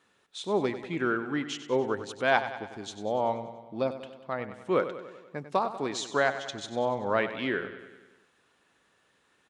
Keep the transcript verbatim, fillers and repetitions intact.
Slowly, Peter reached over his back with his long left hind foot and thoughtfully scratched his long right ear.